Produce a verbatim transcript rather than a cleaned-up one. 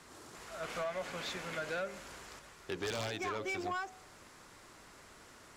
Apparemment faut suivre madame. Et Bella, aidez-la. Regardez-moi.